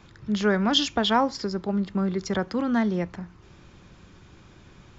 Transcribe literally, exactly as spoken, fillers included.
джой можешь пожалуйста запомнить мою литературу на лето